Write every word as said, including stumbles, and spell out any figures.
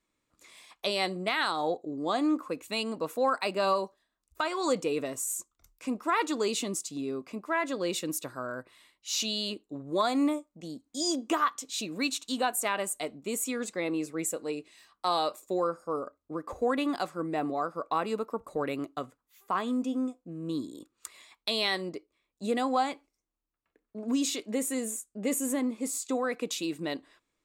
And now, one quick thing before I go, Viola Davis, congratulations to you. Congratulations to her. She won the EGOT. She reached EGOT status at this year's Grammys recently uh, for her recording of her memoir, her audiobook recording of Finding Me. And you know what? We should, this is, this is an historic achievement.